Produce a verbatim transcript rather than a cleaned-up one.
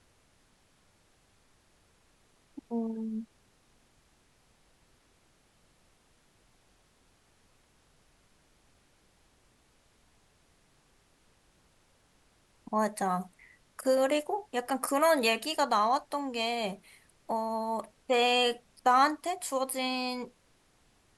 음, 맞아. 그리고 약간 그런 얘기가 나왔던 게, 어, 내, 나한테 주어진